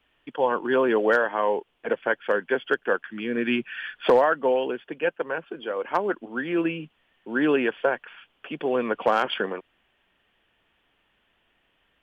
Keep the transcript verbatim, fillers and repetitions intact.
people aren't really aware how it affects our district, our community. So our goal is to get the message out, how it really, really affects people in the classroom. And